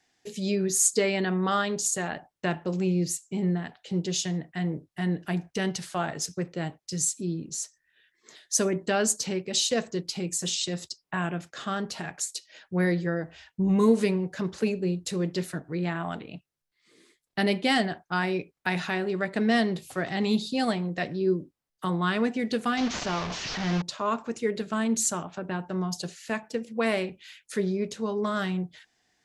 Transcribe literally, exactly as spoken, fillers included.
if you stay in a mindset that believes in that condition and, and identifies with that disease. So it does take a shift. It takes a shift out of context where you're moving completely to a different reality. And again, I, I highly recommend for any healing that you align with your divine self and talk with your divine self about the most effective way for you to align